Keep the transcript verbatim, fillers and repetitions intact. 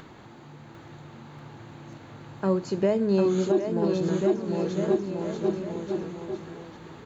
а у тебя не невозможно